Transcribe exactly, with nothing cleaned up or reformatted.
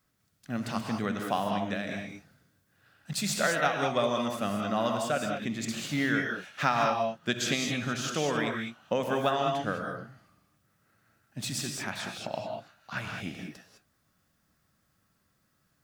And I'm talking to her the following day. And she started out real well on the phone, and all of a sudden you can just hear how the change in her story overwhelmed her. And she said, Pastor Paul, I hate it.